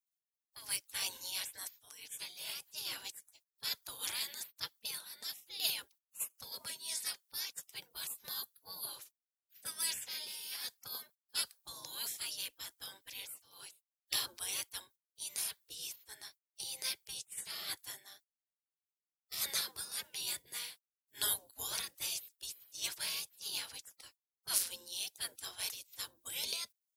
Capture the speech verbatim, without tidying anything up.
Вы, конечно, слышали о девочке, которая наступила на хлеб, чтобы не запачкать башмаков. Слышали и о том, как плохо ей потом пришлось. Об этом и написано, и напечатано. Она была бедная, но гордая и спесивая девочка. В ней, как говорится, были